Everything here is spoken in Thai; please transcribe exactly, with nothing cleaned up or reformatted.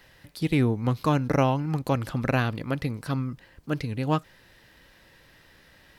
กิริวมังกรร้องมังกรคำรามเนี่ยมันถึงคำมันถึงเรียกว่า